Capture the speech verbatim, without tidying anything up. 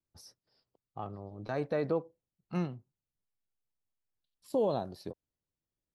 す。あの、大体ど、うん、そうなんですよ。